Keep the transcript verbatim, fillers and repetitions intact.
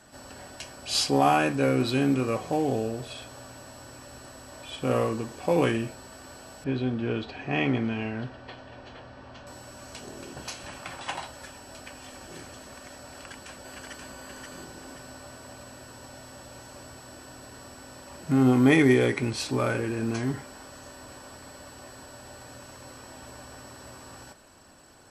slide those into the holes so the pulley isn't just hanging there. Uh, maybe I can slide it in there.